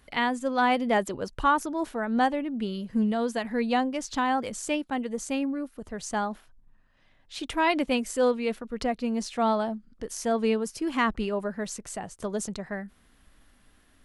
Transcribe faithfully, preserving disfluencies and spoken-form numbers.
as delighted as it was possible for a mother to be who knows that her youngest child is safe under the same roof with herself. She tried to thank Sylvia for protecting Estralla, but Sylvia was too happy over her success to listen to her.